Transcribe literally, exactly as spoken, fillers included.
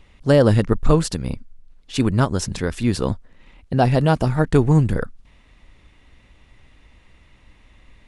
Layla had proposed to me. She would not listen to refusal, and I had not the heart to wound her.